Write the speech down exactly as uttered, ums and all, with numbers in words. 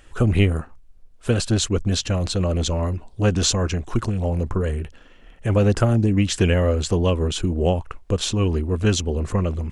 "Come here." Festus, with Miss Johnson on his arm, led the sergeant quickly along the parade, and by the time they reached the Narrows, the lovers, who walked but slowly, were visible in front of them.